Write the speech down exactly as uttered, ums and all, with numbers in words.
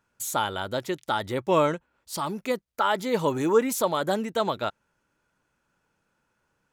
सालादाचें ताजेपण सामकें ताजे हवेवरी समाधान दिता म्हाका.